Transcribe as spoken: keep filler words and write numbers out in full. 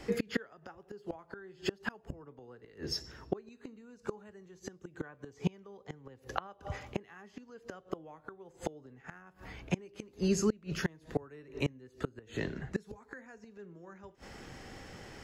The feature about this walker is just how portable it is. What you can do is go ahead and just simply grab this handle and lift up, and as you lift up, the walker will fold in half, and it can easily be transported in this position. This walker has even more help.